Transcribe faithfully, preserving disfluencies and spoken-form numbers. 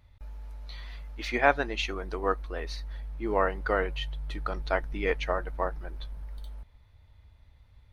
If you have an issue in the workplace, you are encouraged to contact the H R department.